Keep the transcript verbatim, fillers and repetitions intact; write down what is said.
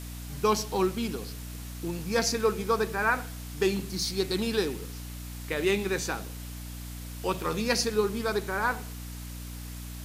dos olvidos. Un día se le olvidó declarar veintisiete mil euros que había ingresado. Otro día se le olvida declarar